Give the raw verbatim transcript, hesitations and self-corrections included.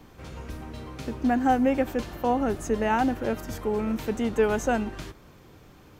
Man havde et mega fedt forhold til lærerne på efterskolen, fordi det var sådan,